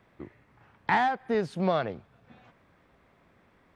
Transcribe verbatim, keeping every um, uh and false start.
at this money.